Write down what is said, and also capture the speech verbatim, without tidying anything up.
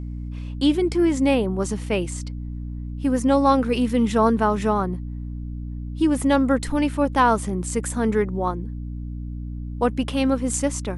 Even to his name was effaced. He was no longer even Jean Valjean. He was number twenty-four thousand six hundred one. What became of his sister?